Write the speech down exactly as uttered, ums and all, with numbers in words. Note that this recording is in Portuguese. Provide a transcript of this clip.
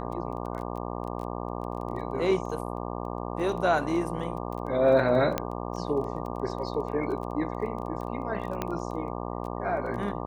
Eita, feudalismo, hein? Aham, uhum. O pessoal sofrendo. E eu fiquei, eu fiquei imaginando assim, cara, hum.